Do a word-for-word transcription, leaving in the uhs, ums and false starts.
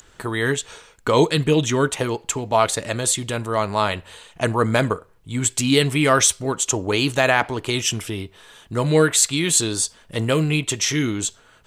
careers, go and build your t- toolbox at M S U Denver Online. And remember, use D N V R Sports to waive that application fee. No more excuses and no need to choose.